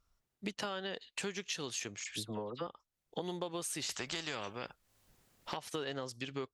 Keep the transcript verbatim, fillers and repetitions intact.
Bir tane çocuk çalışıyormuş bizim orada. Onun babası işte geliyor abi. Haftada en az bir böyle